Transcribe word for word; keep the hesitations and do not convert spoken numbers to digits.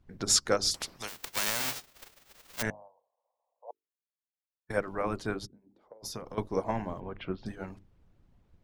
and discussed their plans. And we had relatives in Tulsa, Oklahoma, which was even